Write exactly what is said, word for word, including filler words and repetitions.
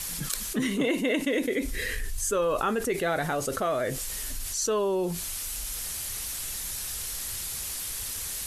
So I'm gonna take y'all to House of Cards. So